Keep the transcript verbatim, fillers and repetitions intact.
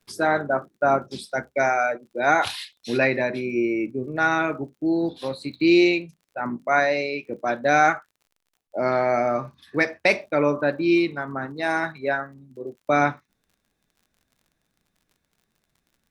daftar pustaka juga, mulai dari jurnal, buku, proceeding, sampai kepada uh, webpack kalau tadi namanya yang berupa